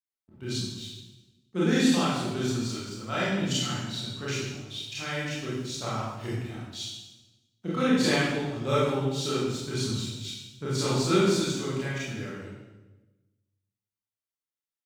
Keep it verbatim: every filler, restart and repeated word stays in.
business. For these types of businesses, the main constraints and pressure points change with staff headcounts. A good example are local service businesses that sell services to a catchment area.